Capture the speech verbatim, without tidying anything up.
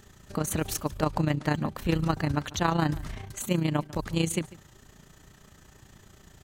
srpskog dokumentarnog filma Kajmakčalan, snimljenog po knjizi